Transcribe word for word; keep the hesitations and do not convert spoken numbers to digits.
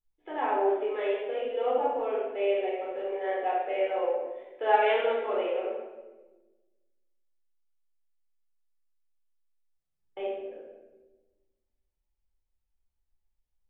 Esta es la última y estoy loca por verla y por terminarla, pero todavía no he podido. Ay, Dios.